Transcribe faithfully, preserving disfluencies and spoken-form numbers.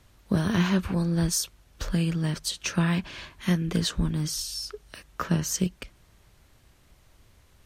Well, I have one last play left to try, and this one is a classic.